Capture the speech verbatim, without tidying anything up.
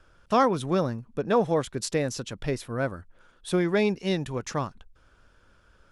Thar was willing, but no horse could stand such a pace forever, so he reined in to a trot.